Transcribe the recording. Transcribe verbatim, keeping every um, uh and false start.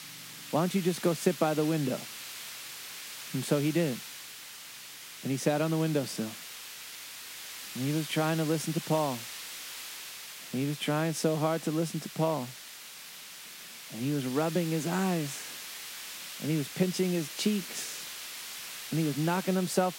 Why don't you just go sit by the window? And so he did. And he sat on the windowsill. And he was trying to listen to Paul. And he was trying so hard to listen to Paul. And he was rubbing his eyes. And he was pinching his cheeks. And he was knocking himself